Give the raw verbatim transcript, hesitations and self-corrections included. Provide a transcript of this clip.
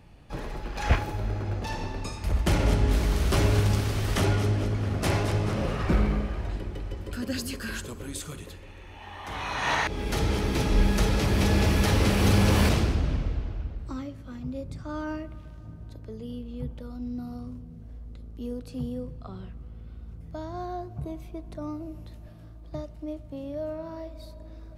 Подожди-ка. Что происходит? I find it hard to believe you don't know the beauty you are. But if you don't, let me be your eyes.